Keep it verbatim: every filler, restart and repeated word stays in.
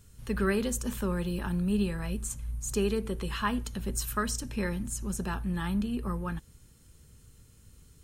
The greatest authority on meteorites stated that the height of its first appearance was about ninety or one hundred